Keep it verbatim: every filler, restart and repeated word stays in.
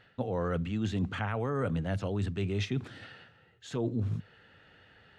or abusing power. I mean, that's always a big issue. So